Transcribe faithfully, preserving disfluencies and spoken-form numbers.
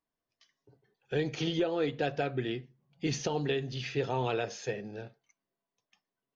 Un client est attablé et semble indifférent à la scène.